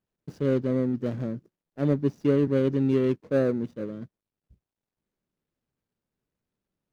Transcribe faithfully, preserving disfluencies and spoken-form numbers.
ادامه میدهند، اما بسیاری وارد نیروی کار میشوند.